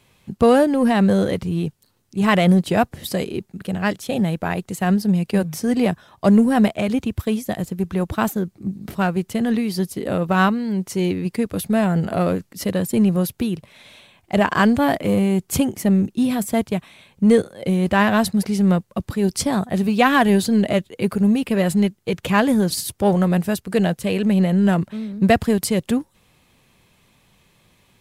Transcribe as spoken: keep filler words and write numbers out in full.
både nu her med, at I, I har et andet job, så I, generelt tjener I bare ikke det samme, som I har gjort mm. tidligere. Og nu her med alle de priser, altså vi bliver presset fra, vi tænder lyset til, og varmen, til vi køber smøren og sætter os ind i vores bil. Er der andre øh, ting, som I har sat jer ned, øh, dig Rasmus, ligesom at, at prioritere? Altså jeg har det jo sådan, at økonomi kan være sådan et, et kærlighedssprog, når man først begynder at tale med hinanden om, mm. hvad prioriterer du?